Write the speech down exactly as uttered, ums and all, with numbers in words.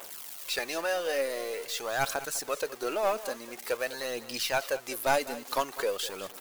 כשאני אומר שהוא היה אחת הסיבות הגדולות, אני מתכוון לגישת ה-divide and conquer שלו.